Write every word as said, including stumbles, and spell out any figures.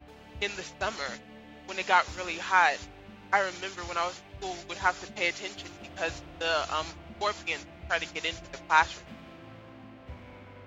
in the summer when it got really hot. I remember when I was in school, we would have to pay attention because the um, scorpions try to get into the classroom.